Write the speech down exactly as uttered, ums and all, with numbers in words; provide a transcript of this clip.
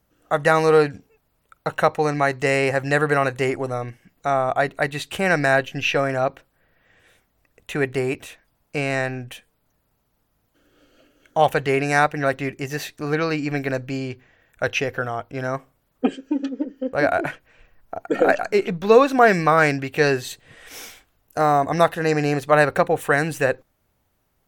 I've downloaded a couple in my day, have never been on a date with them. Uh, I, I just can't imagine showing up to a date and off a dating app and you're like, dude, is this literally even going to be a chick or not, you know? like I, I, I, it blows my mind because um, I'm not going to name any names, but I have a couple friends that